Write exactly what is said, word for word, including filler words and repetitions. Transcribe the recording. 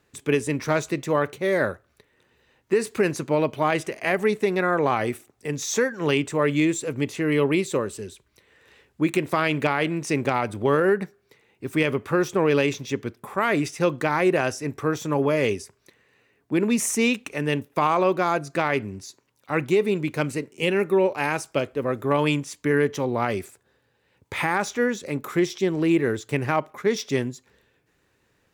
but is entrusted to our care. This principle applies to everything in our life and certainly to our use of material resources. We can find guidance in God's Word. If we have a personal relationship with Christ, He'll guide us in personal ways. When we seek and then follow God's guidance, our giving becomes an integral aspect of our growing spiritual life. Pastors and Christian leaders can help Christians